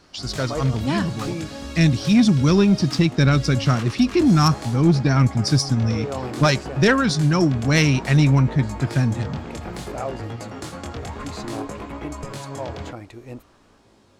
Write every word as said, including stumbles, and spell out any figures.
This guy's unbelievable. Yeah. And he's willing to take that outside shot. If he can knock those down consistently, like, there is no way anyone could defend him.